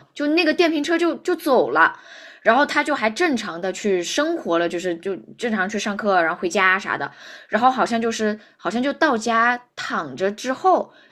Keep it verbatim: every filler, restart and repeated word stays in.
就那个电瓶车就就走了，然后他就还正常的去生活了，就是就正常去上课，然后回家啥的，然后好像就是好像就到家躺着之后，